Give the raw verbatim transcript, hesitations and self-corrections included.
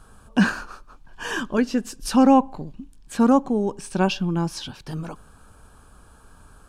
Ojciec co roku, co roku straszył nas, że w tym roku